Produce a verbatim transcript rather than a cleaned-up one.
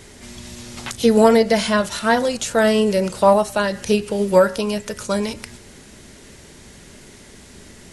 He wanted to have highly trained and qualified people working at the clinic.